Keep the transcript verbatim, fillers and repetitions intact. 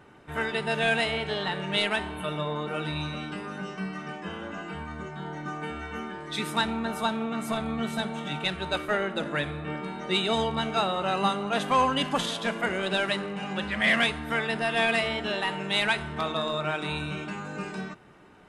And me right Lorelei. She swam and swam and swam and swam, she came to the further brim. The old man got a long rush pole and he pushed her further in. But you may right for little ladle and me right for Lorelei.